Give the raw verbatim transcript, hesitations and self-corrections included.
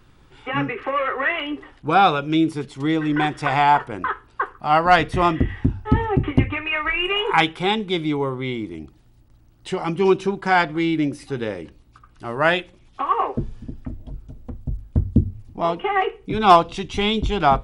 Yeah, before it rains. Well, it means it's really meant to happen. All right, so I'm... Uh, can you give me a reading? I can give you a reading. Two, I'm doing two card readings today. All right? Oh. Well, okay. You know, to change it up.